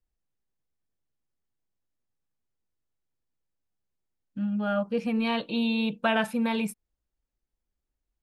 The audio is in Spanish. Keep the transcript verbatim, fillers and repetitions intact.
Wow, qué genial. Y para finalizar,